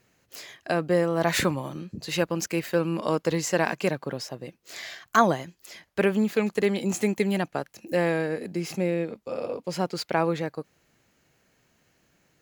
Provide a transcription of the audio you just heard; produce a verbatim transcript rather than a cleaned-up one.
byl Rashomon, což je japonský film od režiséra Akira Kurosavy. Ale první film, který mě instinktivně napadl, když mi poslal tu zprávu, že jako